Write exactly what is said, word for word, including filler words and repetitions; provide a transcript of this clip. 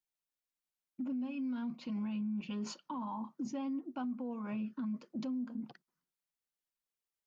The main mountain ranges are Zen, Bambore and Dungan.